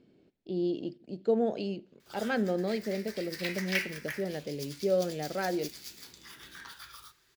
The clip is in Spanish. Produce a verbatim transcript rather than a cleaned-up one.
Y y y cómo y armando, ¿no? Diferente con los diferentes medios de comunicación, la televisión, la radio, el